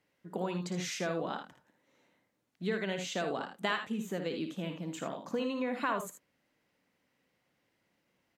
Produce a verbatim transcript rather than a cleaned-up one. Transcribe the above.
going to show up. You're going to show up. That piece of it you can't control. Cleaning your house.